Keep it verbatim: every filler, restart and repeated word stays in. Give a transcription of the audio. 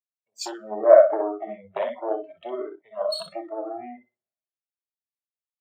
considering that they were being bankrolled to do it. You know, some people really